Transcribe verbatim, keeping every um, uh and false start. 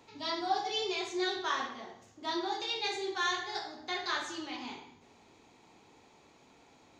Gangotri national park. Gangotri national park Uttarkashi में है।